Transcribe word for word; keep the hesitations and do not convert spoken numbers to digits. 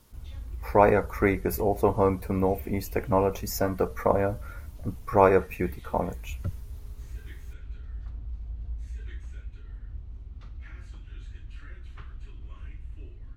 Pryor Creek is also home to Northeast Technology Center Pryor and Pryor Beauty College.